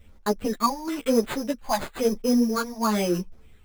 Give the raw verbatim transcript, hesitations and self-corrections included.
I can only answer the question in one way.